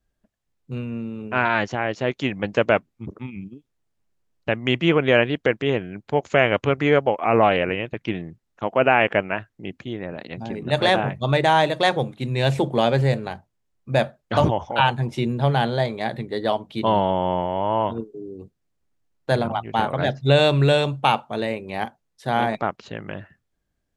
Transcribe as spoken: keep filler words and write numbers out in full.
อือ่ามใช่ใช่กลิ่นมันจะแบบอื้อหือแต่มีพี่คนเดียวนะที่เป็นพี่เห็นพวกแฟนกับเพื่อนพี่ก็บอกอร่อยอะไรเงี้ยแต่กลิ่นเขาก็ได้กันนะมีพี่เนี่ยแหละยังใช่กินแรไม่ค่อยได้กๆผมก็ไม่ได้แรกๆผมกินเนื้อสุกร้อยเปอร์เซ็นต์นะแบบอ๋ต้องทานอทั้งชิ้นเท่านั้นอะไรอย่างเงี้ยถึงจะยอมกินอ๋อเออแต่หลังๆมาน้องอยู่แถวราชก็แบบเริ่มเริ่มปรับอะไรอย่างเงี้ยใช่เริ่มปรับใช่ไหม